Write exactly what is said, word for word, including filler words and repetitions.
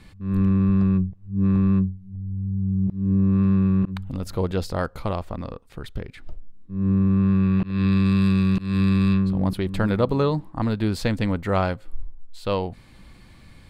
And let's go adjust our cutoff on the first page. So once we've turned it up a little, I'm going to do the same thing with drive. So